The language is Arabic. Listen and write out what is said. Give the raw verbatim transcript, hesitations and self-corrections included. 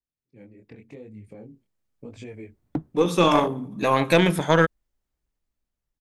يعني التركية دي، فاهم؟ وانت شايف ايه؟ بص، هو لو هنكمل في حوار